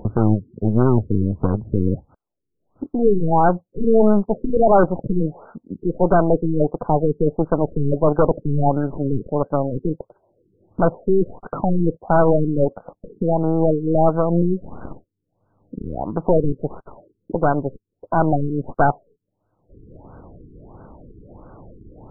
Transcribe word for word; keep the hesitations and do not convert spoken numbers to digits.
for a year or so, you said, so... Yeah, yeah, the few that I was just kind of, before done making like the cover, so for some of the things, I'll go to pre-orders and sort of thing. I think my first comic title in like twenty eleven, yeah, before they just, again, just online stuff.